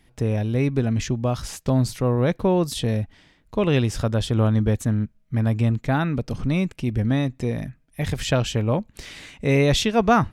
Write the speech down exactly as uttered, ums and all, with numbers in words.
את הלייבל המשובח Stones Throw Records, שכל ריליס חדש שלו אני בעצם מנגן כאן בתוכנית, כי באמת איך אפשר שלא. השיר הבא